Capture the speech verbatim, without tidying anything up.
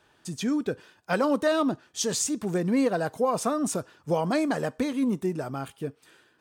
À long terme, ceci pouvait nuire à la croissance, voire même à la pérennité de la marque.